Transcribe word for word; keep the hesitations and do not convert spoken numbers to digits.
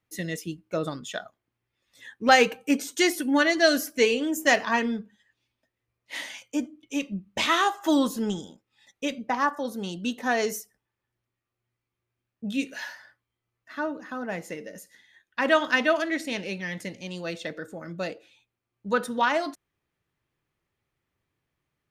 as soon as he goes on the show. Like, it's just one of those things that I'm, it, it baffles me. It baffles me because you, how, how would I say this? I don't, I don't understand ignorance in any way, shape, or form, but what's wild